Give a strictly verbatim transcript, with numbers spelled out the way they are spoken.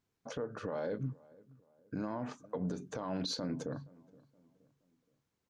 Butler Drive, north of the town centre.